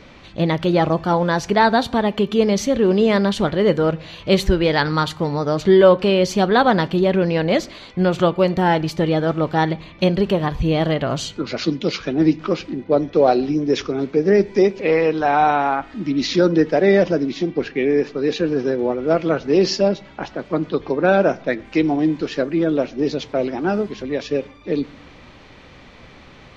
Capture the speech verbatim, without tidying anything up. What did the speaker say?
En aquella roca unas gradas para que quienes se reunían a su alrededor estuvieran más cómodos. Lo que se hablaba en aquellas reuniones nos lo cuenta el historiador local Enrique García Herreros. Los asuntos genéricos en cuanto al lindes con el pedrete, eh, la división de tareas, la división pues que podía ser desde guardar las dehesas hasta cuánto cobrar, hasta en qué momento se abrían las dehesas para el ganado, que solía ser el